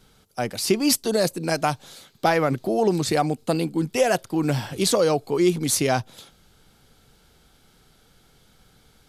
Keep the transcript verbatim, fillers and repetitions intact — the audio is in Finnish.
aika sivistyneesti näitä päivän kuulumisia, mutta niin kuin tiedät, kun iso joukko ihmisiä